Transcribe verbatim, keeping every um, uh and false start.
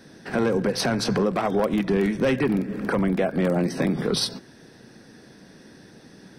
a little bit sensible about what you do. They didn't come and get me or anything, because